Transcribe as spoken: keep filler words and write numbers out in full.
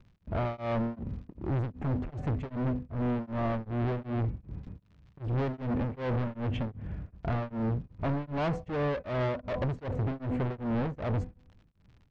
Um, it was a fantastic journey. I mean, uh, we really, it was really enjoyable and enriching. Um, I mean, last year, uh, obviously after being there for eleven years, I was